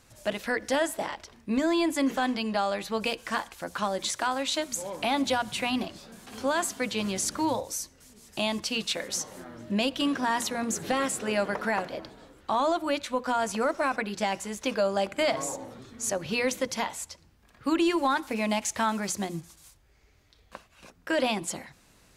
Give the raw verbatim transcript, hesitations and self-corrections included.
But if Hurt does that, millions in funding dollars will get cut for college scholarships and job training, plus Virginia's schools and teachers, making classrooms vastly overcrowded, all of which will cause your property taxes to go like this. So here's the test. Who do you want for your next congressman? Good answer.